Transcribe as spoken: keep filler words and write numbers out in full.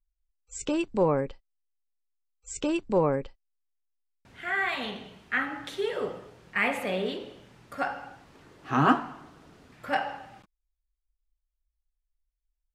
skateboard, skateboard. Hi, I'm cute. I say K. Huh? K.